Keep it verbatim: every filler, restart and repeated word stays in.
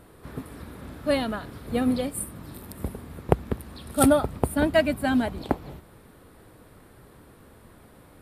小山よみです。このさんかげつ余り